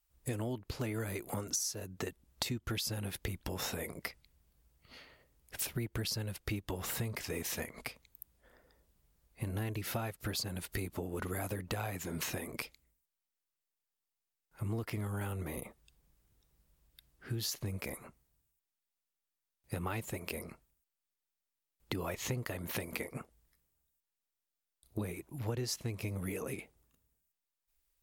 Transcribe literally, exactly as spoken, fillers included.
An old playwright once said that two percent of people think. three percent of people think they think. And ninety-five percent of people would rather die than think. I'm looking around me. Who's thinking? Am I thinking? Do I think I'm thinking? Wait, what is thinking really?